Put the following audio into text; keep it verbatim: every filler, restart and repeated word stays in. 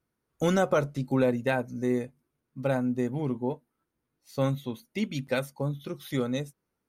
Una particularidad de Brandeburgo son sus típicas construcciones